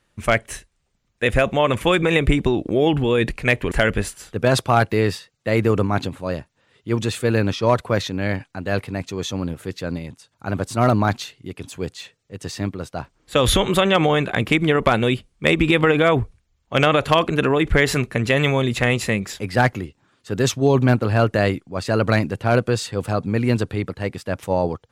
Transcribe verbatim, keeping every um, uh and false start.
In fact, they've helped more than five million people worldwide connect with therapists. The best part is they do the matching for you. You just fill in a short questionnaire and they'll connect you with someone who fits your needs. And if it's not a match, you can switch. It's as simple as that. So if something's on your mind and keeping you up at night, maybe give it a go. I know that talking to the right person can genuinely change things. Exactly. So this World Mental Health Day, we're celebrating the therapists who've helped millions of people take a step forward.